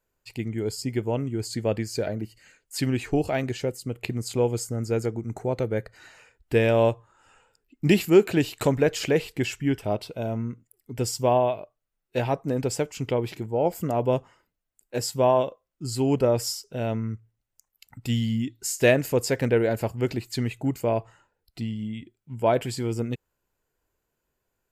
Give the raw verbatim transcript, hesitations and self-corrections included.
gegen U S C gewonnen. U S C war dieses Jahr eigentlich ziemlich hoch eingeschätzt mit Kedon Slovis, einen sehr, sehr guten Quarterback, der nicht wirklich komplett schlecht gespielt hat. Ähm, das war, er hat eine Interception, glaube ich, geworfen, aber es war so, dass ähm, die Stanford Secondary einfach wirklich ziemlich gut war. Die Wide Receiver sind nicht